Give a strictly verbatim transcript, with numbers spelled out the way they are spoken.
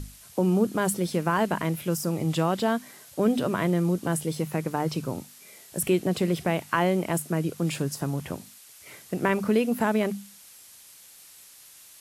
um mutmaßliche Wahlbeeinflussung in Georgia und um eine mutmaßliche Vergewaltigung. Es gilt natürlich bei allen erstmal die Unschuldsvermutung. Mit meinem Kollegen Fabian